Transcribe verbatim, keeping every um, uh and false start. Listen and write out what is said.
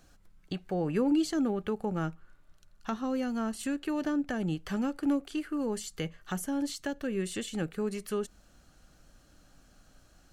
一方、容疑者の男が母親が宗教団体に多額の寄付をして破産したという趣旨の供述を